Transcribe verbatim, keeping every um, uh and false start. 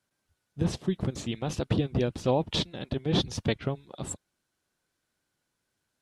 This frequency must appear in the absorption and emission spectrum of